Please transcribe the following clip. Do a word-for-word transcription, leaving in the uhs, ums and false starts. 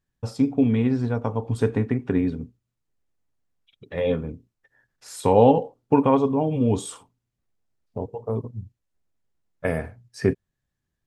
cinco meses e já tava com setenta e três, velho. É, velho. Só por causa do almoço. Só por causa do... É,